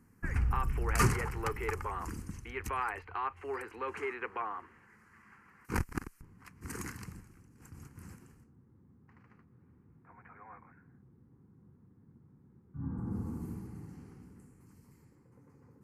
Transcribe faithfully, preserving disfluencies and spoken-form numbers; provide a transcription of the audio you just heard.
Op four has yet to locate a bomb. Be advised, Op four has located a bomb.